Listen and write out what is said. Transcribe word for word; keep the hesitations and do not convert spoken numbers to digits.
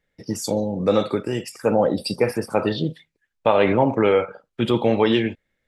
Ils sont d'un autre côté extrêmement efficaces et stratégiques. Par exemple, euh, plutôt qu'envoyer